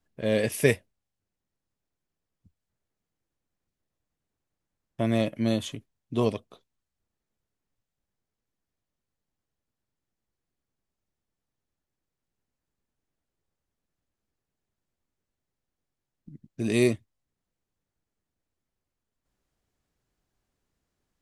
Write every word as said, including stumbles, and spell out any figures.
آه، الث. انا ماشي. دورك. الايه؟